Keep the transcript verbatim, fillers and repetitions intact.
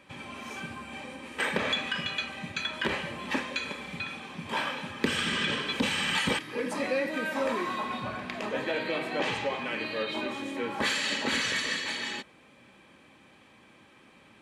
When's it there for filming? They've got to film special squat ninety first, which is good.